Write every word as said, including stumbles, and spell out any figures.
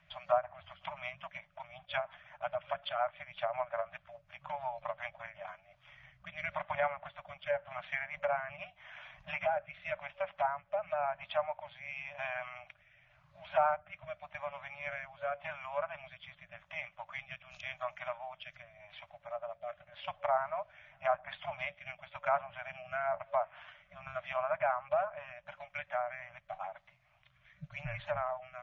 sondare questo strumento che comincia ad affacciarsi, diciamo, al grande pubblico proprio in quegli anni. Quindi noi proponiamo in questo concerto una serie di brani legati sia a questa stampa, ma diciamo così ehm, usati come potevano venire usati allora dai musicisti del tempo, quindi aggiungendo anche la voce che si occuperà della parte del soprano e altri strumenti. Noi in questo caso useremo un'arpa e una viola da gamba eh, per completare le parti. Quindi sarà una